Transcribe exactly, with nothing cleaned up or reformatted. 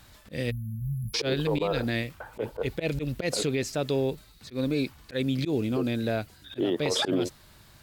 eh, cioè il Milan è, e perde un pezzo che è stato secondo me tra i migliori, no? Nel, sì, nella pessima